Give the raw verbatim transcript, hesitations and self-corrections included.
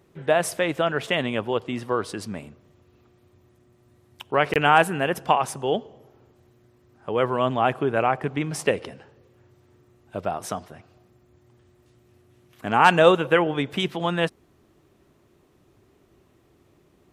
best faith understanding of what these verses mean. Recognizing that it's possible, however unlikely, that I could be mistaken about something. And I know that there will be people in this